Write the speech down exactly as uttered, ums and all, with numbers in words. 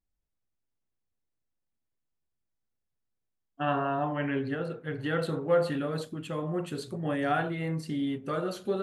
Ah, bueno, el Gears, el Gears of War sí lo he escuchado mucho, es como de aliens y todas esas cosas.